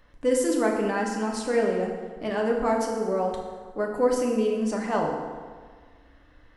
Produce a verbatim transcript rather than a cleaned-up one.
This is recognized in Australia and other parts of the world where coursing meetings are held.